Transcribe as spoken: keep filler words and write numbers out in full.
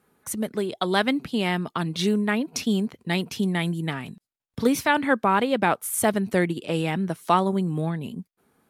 approximately eleven p.m. on June nineteenth, nineteen ninety-nine. Police found her body about seven thirty a.m. the following morning.